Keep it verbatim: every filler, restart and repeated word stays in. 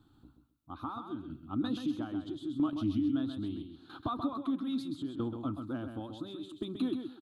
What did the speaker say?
I haven't. I miss you guys just as much as you miss me. But I've got good reasons to it though, unfortunately. It's been good.